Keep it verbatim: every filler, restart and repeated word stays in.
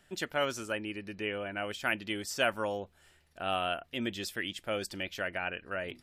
bunch of poses I needed to do, and I was trying to do several uh, images for each pose to make sure I got it right.